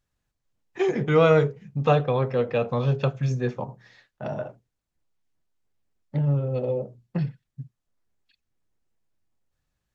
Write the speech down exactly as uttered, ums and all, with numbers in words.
Ouais, ouais. D'accord, ok, ok. Attends, je vais faire plus d'efforts. Euh, euh,